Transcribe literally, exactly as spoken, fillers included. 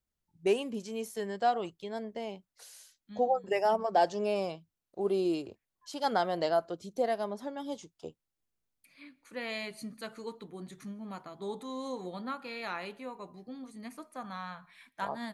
메인 비즈니스는 따로 있긴 한데 그건 음. 내가 한번 나중에 우리 시간 나면 내가 또 디테일하게 한번 설명해 줄게. 그래, 진짜 그것도 뭔지 궁금하다. 너도 워낙에 아이디어가 무궁무진했었잖아. 나는